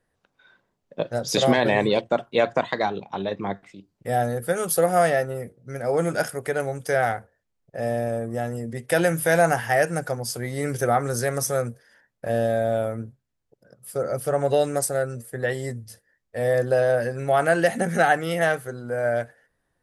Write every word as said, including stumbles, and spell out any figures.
لا بس بصراحة اشمعنى يعني، فيلم، إيه اكتر ايه اكتر حاجه عل- علقت معاك فيه؟ يعني الفيلم بصراحة يعني من أوله لآخره كده ممتع. آه يعني بيتكلم فعلا عن حياتنا كمصريين بتبقى عاملة ازاي مثلا. آه في في رمضان مثلا، في العيد. آه ل- المعاناة اللي احنا بنعانيها في